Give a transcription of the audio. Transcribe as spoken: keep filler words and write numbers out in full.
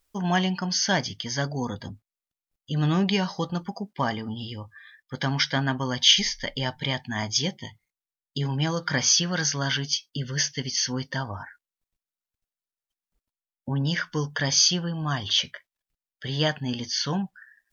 в маленьком садике за городом, и многие охотно покупали у нее, потому что она была чисто и опрятно одета и умела красиво разложить и выставить свой товар. У них был красивый мальчик, приятный лицом,